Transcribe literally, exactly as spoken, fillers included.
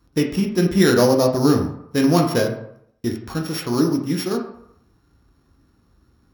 They peeped and peered all about the room. Then one said, "Is Princess Haru with you, sir?"